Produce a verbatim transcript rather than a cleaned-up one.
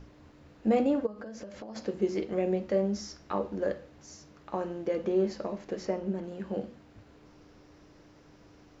many workers are forced to visit remittance outlets on their days off to send money home